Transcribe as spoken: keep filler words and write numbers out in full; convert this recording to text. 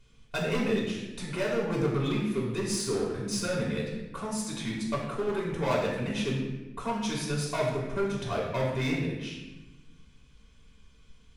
An image, together with a belief of this sort concerning it, constitutes, according to our definition, consciousness of the prototype of the image.